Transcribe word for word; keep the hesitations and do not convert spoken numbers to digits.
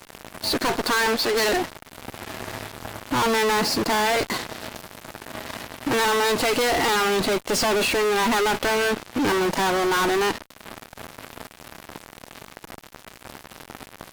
just a couple times to get it on there nice and tight. And then I'm going to take it and I'm going to take this other string that I had left over and I'm going to tie a little knot in it.